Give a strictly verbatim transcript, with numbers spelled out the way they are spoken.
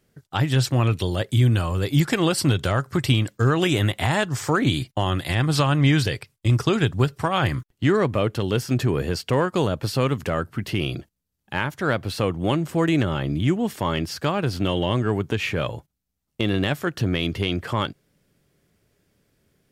I just wanted to let you know that you can listen to Dark Poutine early and ad-free on Amazon Music, included with Prime. You're about to listen to a historical episode of Dark Poutine. After episode one forty-nine, you will find Scott is no longer with the show. In an effort to maintain continuity,